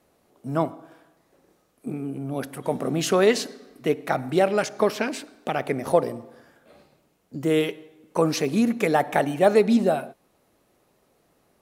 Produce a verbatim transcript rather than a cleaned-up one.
No. Nuestro compromiso es de cambiar las cosas para que mejoren, de conseguir que la calidad de vida